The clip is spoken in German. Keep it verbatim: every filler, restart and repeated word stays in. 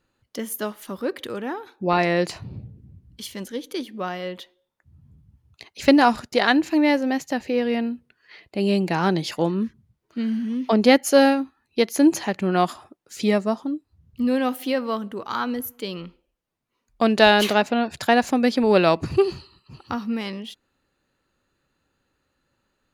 Das ist doch verrückt, oder? Wild. Ich finde es richtig wild. Ich finde auch, die Anfang der Semesterferien, die gehen gar nicht rum. Mhm. Und jetzt, äh, jetzt sind es halt nur noch vier Wochen. Nur noch vier Wochen, du armes Ding. Und dann drei, von, drei davon bin ich im Urlaub. Ach Mensch.